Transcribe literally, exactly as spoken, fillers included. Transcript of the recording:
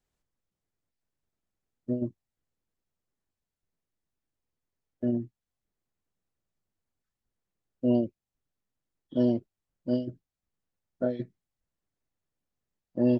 مم. مم. مم. مم. مم. أيوة. مم.